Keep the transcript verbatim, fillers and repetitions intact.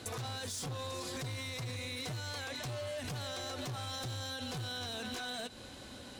शुक्रिया